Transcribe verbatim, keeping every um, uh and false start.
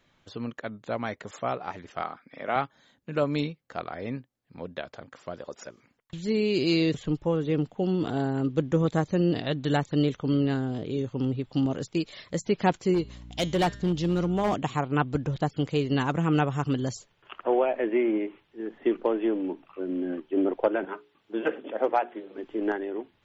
سمن قداماي كفال أحلفا نيرا نلومي كالاين موداتان كفال يغسل زي سيمبوزيومكم بدهوتاتن عدلاتن لكم يكم هيكم مرستي استي كابتي عدلات كنجمر مو دحرنا بدهوتاتن كيدنا ابراهام نباخ ملس هو زي سيمبوزيوم كنجمر كلنا بزاف صحفات متينا نيرو